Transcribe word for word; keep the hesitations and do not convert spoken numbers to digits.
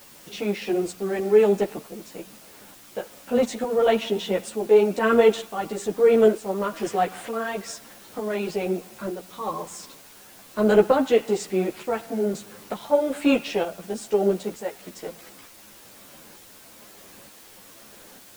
institutions were in real difficulty, that political relationships were being damaged by disagreements on matters like flags, parading, and the past, and that a budget dispute threatened the whole future of the Stormont executive.